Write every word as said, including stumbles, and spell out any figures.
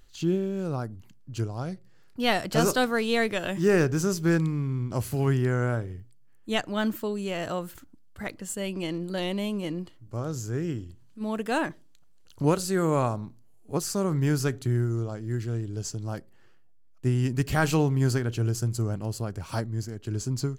June, like July. Yeah, just over a year ago. Yeah, this has been a full year, eh? Yeah, one full year of practicing and learning, and buzzy. More to go. What's your um? What sort of music do you like usually listen? Like the the casual music that you listen to, and also like the hype music that you listen to.